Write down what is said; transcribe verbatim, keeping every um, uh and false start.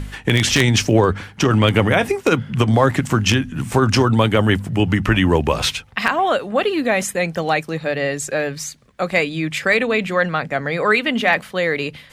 in exchange for Jordan Montgomery. I think the, the market for for Jordan Montgomery will be pretty robust. How? What do you guys think the likelihood is of, okay, you trade away Jordan Montgomery or even Jack Flaherty,